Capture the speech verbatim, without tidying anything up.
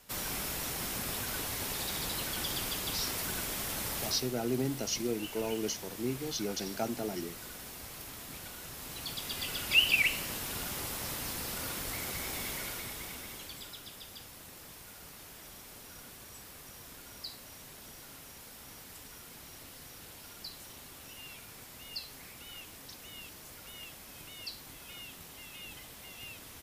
La seva alimentació inclou les formigues i els encanta la llet.